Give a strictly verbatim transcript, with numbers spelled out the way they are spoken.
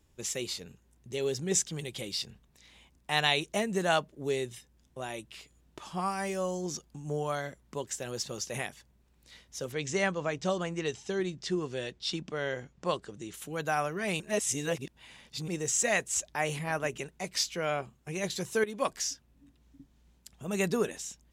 conversation. There was miscommunication. And I ended up with like piles more books than I was supposed to have. So, for example, if I told him I needed thirty-two of a cheaper book of the four dollar range, let's see, like, me the sets, I had like an extra, like an extra thirty books. What am I going to do with this?